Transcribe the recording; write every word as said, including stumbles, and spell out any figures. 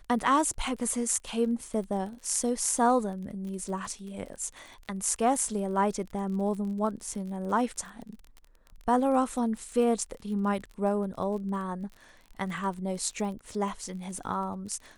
And as Pegasus came thither so seldom in these latter years, and scarcely alighted there more than once in a lifetime, Bellerophon feared that he might grow an old man, and have no strength left in his arms